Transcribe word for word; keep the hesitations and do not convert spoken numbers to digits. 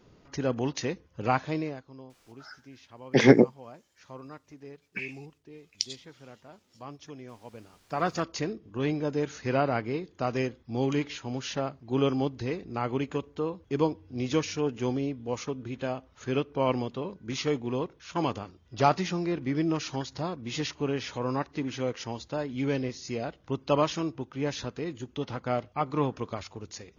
শরণার্থীরা বলছে রাখাইনে এখনো পরিস্থিতি স্বাভাবিক না হওয়ায় শরণার্থীদের এই মুহূর্তে দেশে ফেরাটা বাঞ্ছনীয় হবে না। তারা চাচ্ছেন রোহিঙ্গাদের ফেরার আগে তাদের মৌলিক সমস্যাগুলোর মধ্যে নাগরিকত্ব এবং নিজস্ব জমি বসত ভিটা ফেরত পাওয়ার মতো বিষয়গুলোর সমাধান। জাতিসংঘের বিভিন্ন সংস্থা বিশেষ করে শরণার্থী বিষয়ক সংস্থা ইউএনএইচসিআর প্রত্যাবাসন প্রক্রিয়ার সাথে যুক্ত থাকার আগ্রহ প্রকাশ করেছে।